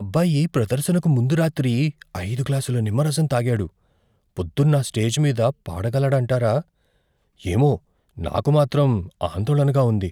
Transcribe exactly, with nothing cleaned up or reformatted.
అబ్బాయి ప్రదర్శనకు ముందు రాత్రి ఐదు గ్లాసుల నిమ్మరసం తాగాడు. పొద్దున్న స్టేజ్ మీద పాడగలడంటారా? ఏమో, నాకు మాత్రం ఆందోళనగా ఉంది.